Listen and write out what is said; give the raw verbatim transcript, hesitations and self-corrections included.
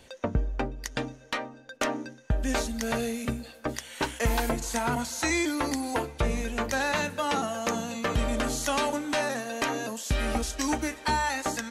Listen, babe, every time I see you, I get a bad vibe. Thinking of someone else, see your stupid ass and